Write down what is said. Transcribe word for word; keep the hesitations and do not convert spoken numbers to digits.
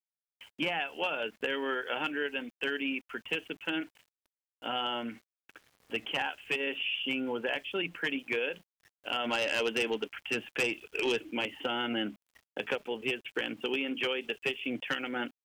Yeah, it was. There were one hundred thirty participants. Um, the catfishing was actually pretty good. Um, I, I was able to participate with my son and a couple of his friends, so we enjoyed the fishing tournament.